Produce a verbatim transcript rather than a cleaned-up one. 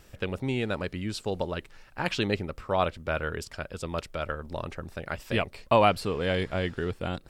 them with me, and that might be useful, but like actually making the product better is kind of, is a much better long-term thing, I think. Yep. Oh, absolutely. I, I agree with that.